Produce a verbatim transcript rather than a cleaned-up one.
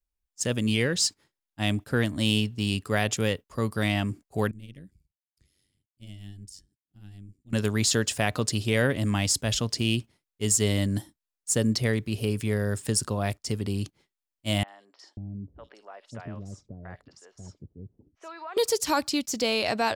seven years. I am currently the graduate program coordinator, and I'm one of the research faculty here, and my specialty is in sedentary behavior, physical activity, and healthy lifestyles practices. So we wanted to talk to you today about